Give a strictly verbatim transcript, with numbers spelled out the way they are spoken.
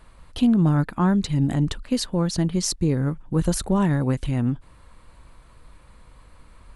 King Mark armed him and took his horse and his spear, with a squire with him.